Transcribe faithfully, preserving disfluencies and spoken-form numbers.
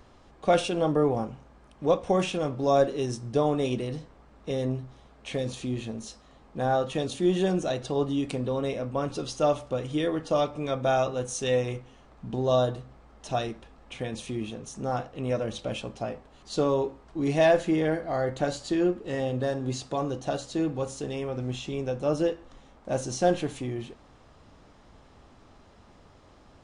Question number one. What portion of blood is donated in transfusions? Now, transfusions, I told you you can donate a bunch of stuff, but here we're talking about, let's say, blood type transfusions, not any other special type. So we have here our test tube, and then we spun the test tube. What's the name of the machine that does it? That's a centrifuge.